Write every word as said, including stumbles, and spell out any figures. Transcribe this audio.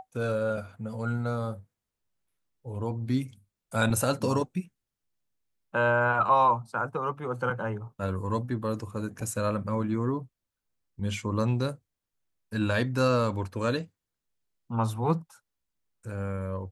آه، احنا قلنا أوروبي. أنا سألت أوروبي. اه آه، سألت اوروبي وقلت لك ايوه. الأوروبي برضو خدت كأس العالم أول يورو. مش هولندا. اللعيب ده برتغالي. مظبوط. آه